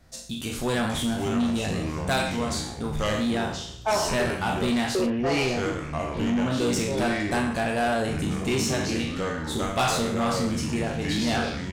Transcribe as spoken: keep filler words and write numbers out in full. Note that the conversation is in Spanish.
y que fuéramos una familia de estatuas, me gustaría ser apenas una idea en un momento de estar tan cargada de tristeza que sus pasos no hacen ni siquiera rechinar.